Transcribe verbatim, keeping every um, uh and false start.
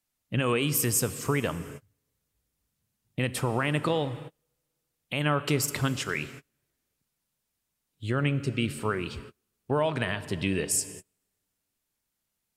an oasis of freedom in a tyrannical, anarchist country, yearning to be free. We're all going to have to do this.